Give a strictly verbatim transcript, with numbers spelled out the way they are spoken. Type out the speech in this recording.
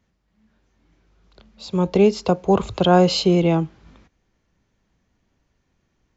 смотреть топор вторая серия